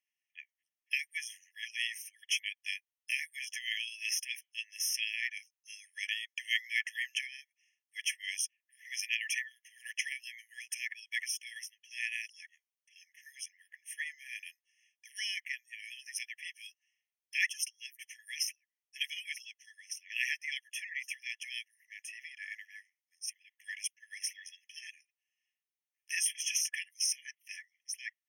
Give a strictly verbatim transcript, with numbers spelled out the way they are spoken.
I was really fortunate that I was doing all this stuff on the side of already doing my dream job, which was I was an entertainment reporter traveling the world talking to the biggest stars on the planet, like Tom Cruise and Morgan Freeman and The Rock and, you know, all these other people. I just loved pro wrestling, and I've always loved pro wrestling, and I had the opportunity through that job working on T V to interview some of the greatest pro wrestlers on the planet. This was just kind of a side thing. It was like